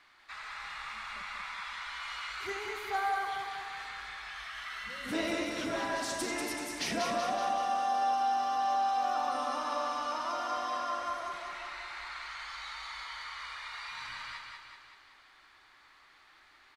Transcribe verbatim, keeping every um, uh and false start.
They crashed his car.